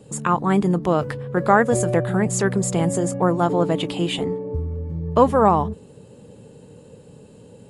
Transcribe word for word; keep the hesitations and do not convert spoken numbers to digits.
outlined in the book, regardless of their current circumstances or level of education. Overall,